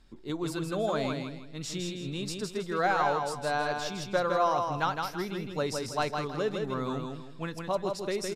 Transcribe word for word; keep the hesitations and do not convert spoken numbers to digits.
It was, it was annoying, annoying, and she, she needs, needs to figure out that she's better off not treating places like her living room when it's public spaces.